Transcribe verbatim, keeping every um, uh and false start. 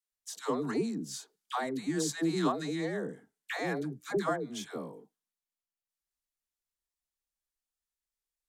Stone reads Idea City on the Air and The Garden Show.